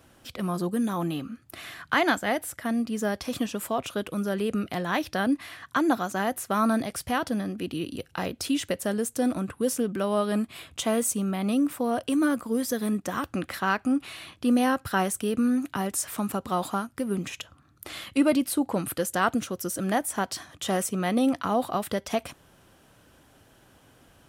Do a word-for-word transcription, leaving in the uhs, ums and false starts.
nicht immer so genau nehmen. Einerseits kann dieser technische Fortschritt unser Leben erleichtern, andererseits warnen Expertinnen wie die I T-Spezialistin und Whistleblowerin Chelsea Manning vor immer größeren Datenkraken, die mehr preisgeben als vom Verbraucher gewünscht. Über die Zukunft des Datenschutzes im Netz hat Chelsea Manning auch auf der Tech